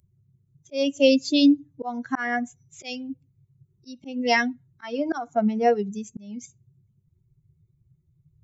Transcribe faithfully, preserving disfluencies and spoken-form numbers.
Tay Kay Chin, Wong Kan Seng, Ee Peng Liang. Are you not familiar with these names?